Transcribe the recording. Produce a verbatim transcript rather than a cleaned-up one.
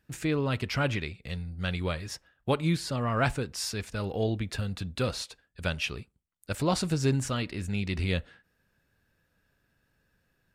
feel like a tragedy in many ways. What use are our efforts if they'll all be turned to dust eventually? A philosopher's insight is needed here.